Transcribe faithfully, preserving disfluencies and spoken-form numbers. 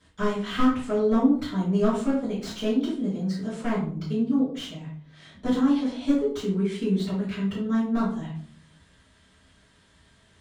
I have had for a long time the offer of an exchange of livings with a friend in Yorkshire, but I have hitherto refused on account of my mother.